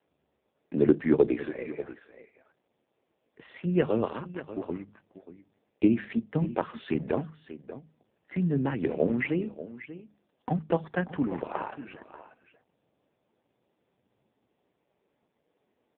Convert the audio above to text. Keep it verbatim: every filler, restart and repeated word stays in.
ne le purent défaire. Sire courut, et fitant par ses dents une maille rongée, emporta tout l'ouvrage.